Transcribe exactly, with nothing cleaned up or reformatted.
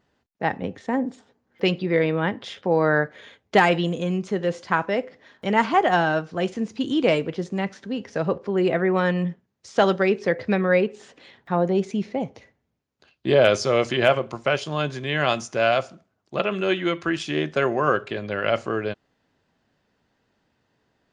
That makes sense. Thank you very much for diving into this topic and ahead of Licensed P E Day, which is next week. So hopefully everyone celebrates or commemorates how they see fit. Yeah, so if you have a professional engineer on staff, let them know you appreciate their work and their effort and